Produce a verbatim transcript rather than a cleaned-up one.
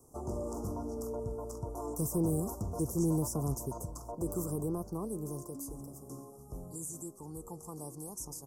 Café Méo, depuis mille neuf cent vingt-huit. Découvrez dès maintenant les nouvelles capsules Café Méo. Les idées pour mieux comprendre l'avenir sont sur